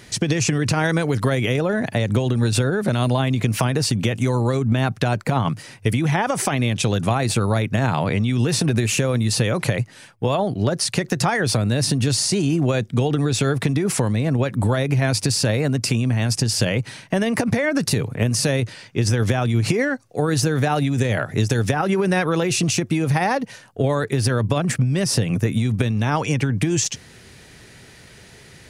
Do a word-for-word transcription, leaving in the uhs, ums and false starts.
Expedition Retirement with Greg Ayler at Golden Reserve, and online you can find us at get your roadmap dot com. If you have a financial advisor right now and you listen to this show and you say, okay, well, let's kick the tires on this and just see what Golden Reserve can do for me and what Greg has to say and the team has to say, and then compare the two and say, is there value here or is there value there? Is there value in that relationship you've had, or is there a bunch missing that you've been now introduced